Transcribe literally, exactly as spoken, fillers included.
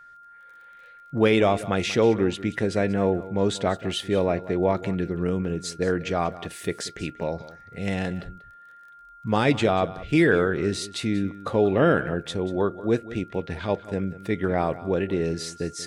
weight off my shoulders, because I know most doctors feel like they walk into the room and it's their job to fix people. And my job here is to co-learn, or to work with people to help them figure out what it is that's